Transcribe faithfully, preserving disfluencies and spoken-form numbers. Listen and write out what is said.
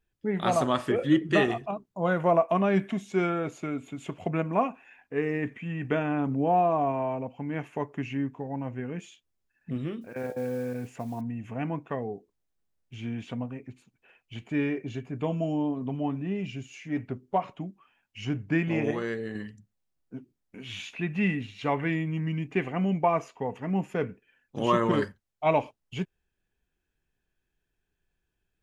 Oui, Ah, ça voilà. m'a fait Euh, ben, flipper. ah, ouais, voilà. On a eu tous ce, ce- ce- ce problème-là. Et puis, ben, moi, la première fois que j'ai eu coronavirus, Mhm. euh, ça m'a mis vraiment K O. J'ai- ça m'a ré- J'étais, j'étais dans mon, dans mon lit, je suais de partout, je Oh délirais. ouais. Je l'ai dit, j'avais une immunité vraiment basse, quoi, vraiment faible. Sachant Ouais, que, ouais. alors,